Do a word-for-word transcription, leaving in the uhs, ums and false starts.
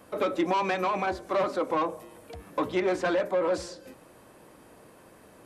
Το τιμόμενό μας πρόσωπο, ο κύριος Αλέπορος,